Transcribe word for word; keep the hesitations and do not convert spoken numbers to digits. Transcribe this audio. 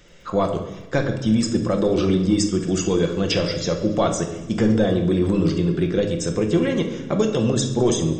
захвату, как активисты продолжили действовать в условиях начавшейся оккупации и когда они были вынуждены прекратить сопротивление, об этом мы спросим